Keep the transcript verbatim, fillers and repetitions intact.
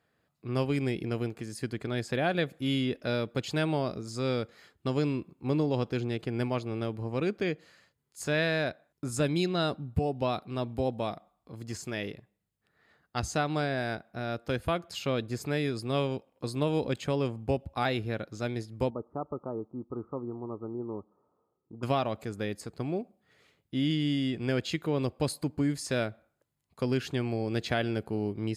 новини і новинки зі світу кіно і серіалів. І е, почнемо з новин минулого тижня, які не можна не обговорити. Це заміна Боба на Боба в Діснеї. А саме е, той факт, що Діснею знову, знову очолив Боб Айгер замість Боба Чапека, який прийшов йому на заміну два роки, здається, тому. І неочікувано поступився колишньому начальнику